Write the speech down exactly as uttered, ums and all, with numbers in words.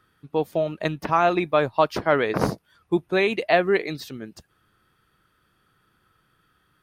performed entirely by Hutch Harris, who played every instrument.